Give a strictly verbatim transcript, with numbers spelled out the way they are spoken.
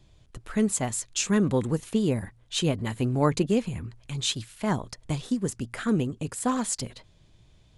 The princess trembled with fear. She had nothing more to give him, and she felt that he was becoming exhausted.